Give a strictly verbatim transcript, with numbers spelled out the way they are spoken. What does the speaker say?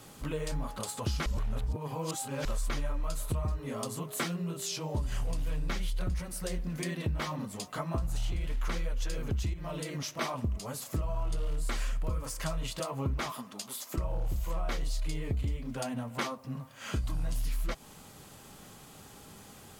Problem, mach das doch schon. Das Burhus wäre das mehrmals dran, ja, so zündet's schon. Und wenn nicht, dann translaten wir den Namen. So kann man sich jede Creativity mal eben sparen. Du heißt Flawless, boy, was kann ich da wohl machen? Du bist flowfrei, ich gehe gegen dein Erwarten. Du nennst dich Flow.